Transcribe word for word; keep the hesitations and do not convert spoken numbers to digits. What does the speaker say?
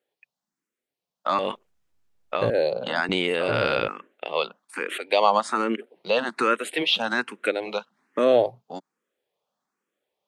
اه اه آه يعني آه آه هقول لك، في في الجامعة مثلا، لأن بتبقى تسليم الشهادات والكلام ده. اه